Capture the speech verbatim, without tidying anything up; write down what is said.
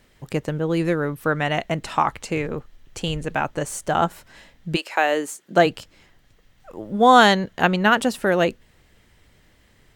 We'll get them to leave the room for a minute and talk to teens about this stuff. Because, like, one, I mean, not just for, like,